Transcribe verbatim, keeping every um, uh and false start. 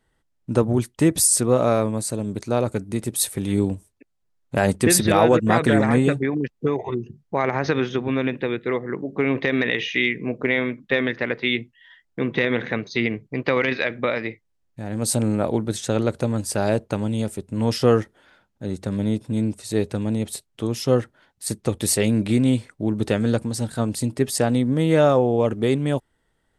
ده والتبس بقى مثلا بيطلع لك قد ايه تبس في اليوم؟ يعني التبس التبس بقى بيعوض بيطلع معاك على اليومية؟ حسب يوم الشغل وعلى حسب الزبون اللي انت بتروح له. ممكن يوم تعمل عشرين، ممكن يوم تعمل تلاتين، يوم تعمل خمسين، انت ورزقك بقى دي. يعني مثلا اقول بتشتغل لك تمن ساعات، تمانية في اتناشر، ادي تمانية، اتنين في س- تمانية بستاشر، ستة وتسعين جنيه. قول بتعمل لك مثلا خمسين تبس، يعني مية وأربعين، مية.